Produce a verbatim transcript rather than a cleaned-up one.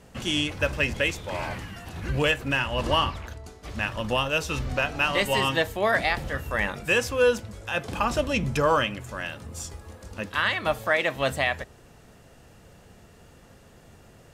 that plays baseball with Matt LeBlanc. Matt LeBlanc. This was Matt LeBlanc. This is before or after Friends? This was uh, possibly during Friends. Like, I am afraid of what's happening.